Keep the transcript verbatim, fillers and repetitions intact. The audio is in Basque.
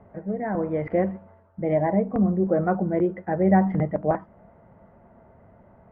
Jarduera hauei esker, bere garaiko munduko emakumerik aberatsenetakoa zen.